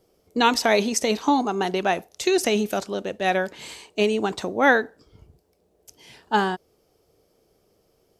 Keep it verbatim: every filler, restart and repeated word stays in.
No, I'm sorry. He stayed home on Monday. By Tuesday, he felt a little bit better and he went to work. Uh,